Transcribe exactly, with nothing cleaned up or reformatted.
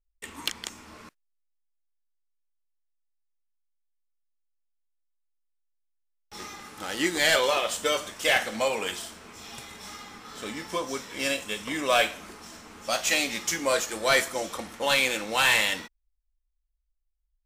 Now you can add a lot of stuff to guacamoles. So you put what in it that you like. If I change it too much, the wife gonna complain and whine.